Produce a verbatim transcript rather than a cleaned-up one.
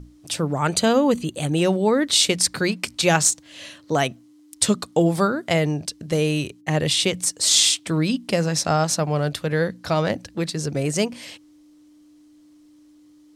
Toronto with the Emmy Awards, Schitt's Creek just like took over and they had a Schitt's streak, as I saw someone on Twitter comment, which is amazing.